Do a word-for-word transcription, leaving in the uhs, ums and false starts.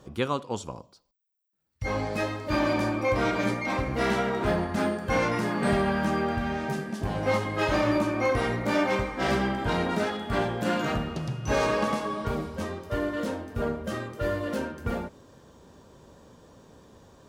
Gerald Oswald.